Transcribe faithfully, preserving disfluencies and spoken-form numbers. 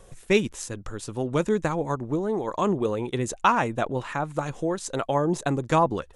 "Faith," said Perceval, "whether thou art willing or unwilling, it is I that will have thy horse and arms and the goblet."